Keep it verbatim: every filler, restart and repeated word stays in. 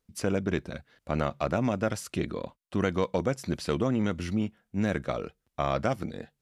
celebrytę, pana Adama Darskiego, którego obecny pseudonim brzmi Nergal, a dawny